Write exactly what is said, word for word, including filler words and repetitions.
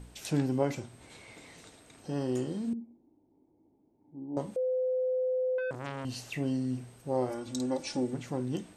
Change the motor. And one, these three wires, and we're not sure which one yet.